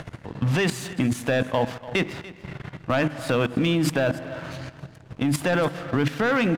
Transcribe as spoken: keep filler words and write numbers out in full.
this instead of it, right? So it means that instead of referring